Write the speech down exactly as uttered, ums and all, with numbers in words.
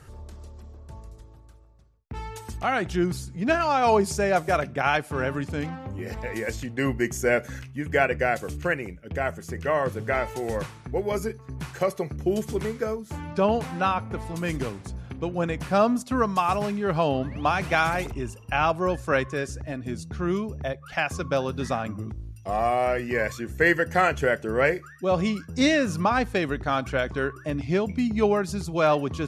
All right, Juice. You know how I always say I've got a guy for everything? Yeah, yes, you do, Big Seth. You've got a guy for printing, a guy for cigars, a guy for, what was it? Custom pool flamingos? Don't knock the flamingos. But when it comes to remodeling your home, my guy is Alvaro Freitas and his crew at Casabella Design Group. Ah, uh, yes, your favorite contractor, right? Well, he is my favorite contractor, and he'll be yours as well with just